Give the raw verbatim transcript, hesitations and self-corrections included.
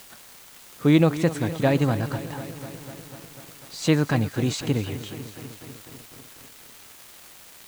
冬の季節が嫌いではなかった。静かに降りしきる雪。